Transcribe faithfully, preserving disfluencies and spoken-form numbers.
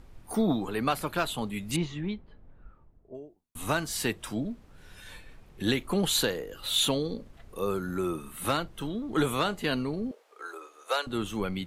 cours. Les masterclass sont du dix-huit au vingt-sept août. Les concerts sont euh, le vingt août, le vingt et un août, le vingt-deux août à midi.